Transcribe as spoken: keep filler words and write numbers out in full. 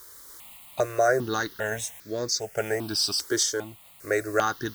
A mind like hers, once opening to suspicion, made rapid